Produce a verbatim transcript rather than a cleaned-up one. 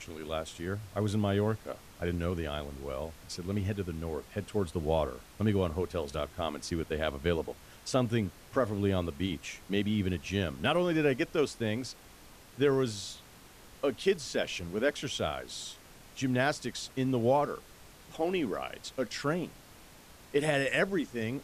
Actually, last year, I was in Mallorca. I didn't know the island well. I said, let me head to the north, head towards the water. Let me go on hotels dot com and see what they have available. Something preferably on the beach, maybe even a gym. Not only did I get those things, there was a kids session with exercise, gymnastics in the water, pony rides, a train. It had everything